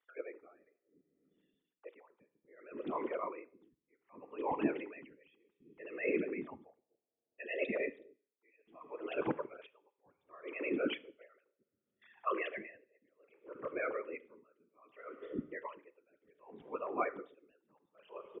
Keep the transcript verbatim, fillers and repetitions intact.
Pacific Society. If you are in the Tom Valley, you probably won't have any major issues, and it may even be helpful. In any case, you should talk with a medical professional before starting any such experiment. On the other hand, if you're looking for profound relief from testosterone, you're going to get the best results with a wide range of mental specialists.